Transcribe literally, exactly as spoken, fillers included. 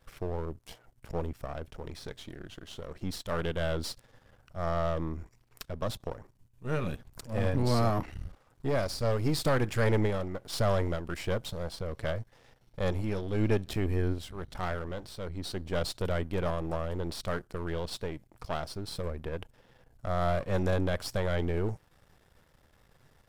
for twenty-five, twenty-six years or so. He started as um, a busboy. Really? And wow. So, yeah, so he started training me on selling memberships, and I said, okay. And he alluded to his retirement, so he suggested I get online and start the real estate classes, so I did. Uh, and then next thing I knew,